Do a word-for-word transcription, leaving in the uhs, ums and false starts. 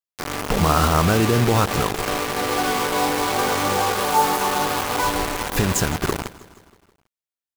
Pomáháme lidem bohatnout. Fincentrum.